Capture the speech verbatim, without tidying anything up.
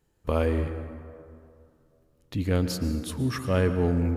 bei die ganzen Zuschreibungen,